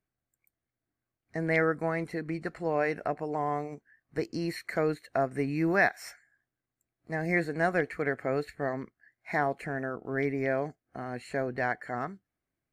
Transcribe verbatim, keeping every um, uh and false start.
and they were going to be deployed up along the east coast of the U S Now here's another Twitter post from Hal Turner Radio Show dot com.